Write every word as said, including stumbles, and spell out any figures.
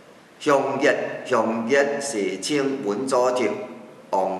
雄业雄业社青文组织王